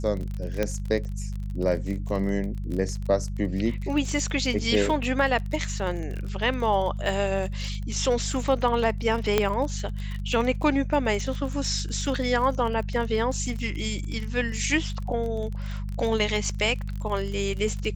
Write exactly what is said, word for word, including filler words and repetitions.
personnes respectent la vie commune, l'espace public Oui, c'est ce que j'ai et dit. Ils que... font du mal à personne, vraiment. Euh, ils sont souvent dans la bienveillance. J'en ai connu pas mal. Ils sont souvent sou- souriants dans la bienveillance. Ils, ils- ils veulent juste qu'on qu'on les respecte, qu'on les laisse